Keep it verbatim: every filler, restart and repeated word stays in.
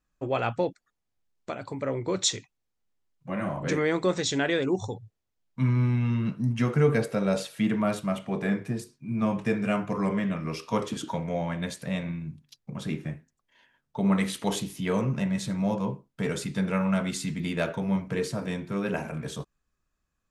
Wallapop para comprar un coche. Bueno, a Yo me ver. voy a un concesionario de lujo. Mm, yo creo que hasta las firmas más potentes no obtendrán por lo menos los coches como en este, en, ¿cómo se dice? Como en exposición en ese modo, pero sí tendrán una visibilidad como empresa dentro de las redes sociales.